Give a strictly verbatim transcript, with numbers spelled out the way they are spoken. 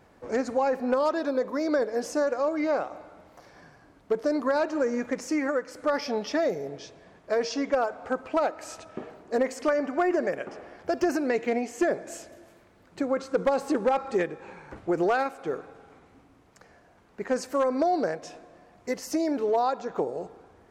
His wife nodded in agreement and said, "Oh yeah." But then gradually you could see her expression change as she got perplexed and exclaimed, "Wait a minute, that doesn't make any sense." To which the bus erupted with laughter. Because for a moment, it seemed logical